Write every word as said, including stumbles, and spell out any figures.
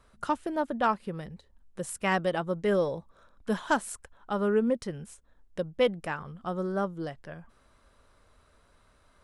coffin of a document, the scabbard of a bill, the husk of a remittance, the bedgown of a love letter.